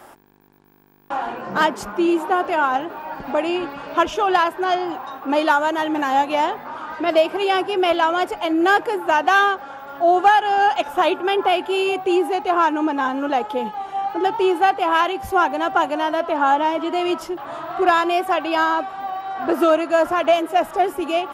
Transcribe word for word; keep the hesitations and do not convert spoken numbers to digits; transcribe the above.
ਅੱਜ ਤੀਜ ਦਾ ਤਿਉਹਾਰ ਬੜੀ ਹਰਸ਼ੋਲਾਸ ਨਾਲ ਮਹਿਲਾਵਾਂ ਨਾਲ ਮਨਾਇਆ ਗਿਆ ਹੈ। मैं देख रही हाँ कि महिलावां च इन्ना क ज़्यादा ओवर एक्साइटमेंट है कि तीज के त्यौहार नूं मनाउण नूं लैके मतलब तीज का त्यौहार एक सुहागना भागना का त्यौहार है जिहदे विच पुराने साडियां बजुर्ग साडे एंसैस्टर सीगे